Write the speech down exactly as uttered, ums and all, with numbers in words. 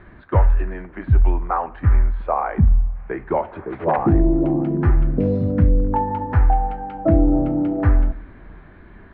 It's got an invisible mountain inside. They got to climb.